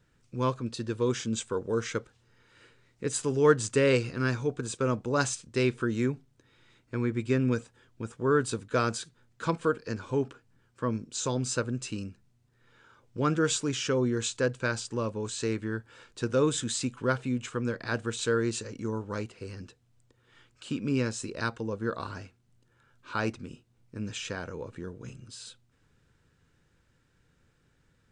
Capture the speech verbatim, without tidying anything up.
Welcome to Devotions for Worship. It's the Lord's Day, and I hope it has been a blessed day for you. And we begin with, with words of God's comfort and hope from Psalm seventeen. Wondrously show your steadfast love, O Savior, to those who seek refuge from their adversaries at your right hand. Keep me as the apple of your eye. Hide me in the shadow of your wings.